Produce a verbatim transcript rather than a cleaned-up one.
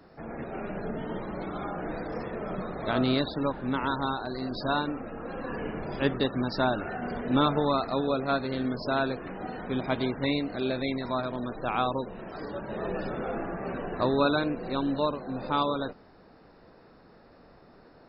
يعني يسلك معها الإنسان عدة مسالك. ما هو أول هذه المسالك في الحديثين اللذين ظاهرهما التعارض؟ أولا ينظر محاولة